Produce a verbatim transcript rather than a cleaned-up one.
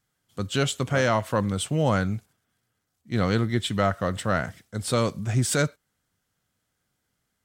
but just the payoff from this one, you know, it'll get you back on track. And so he set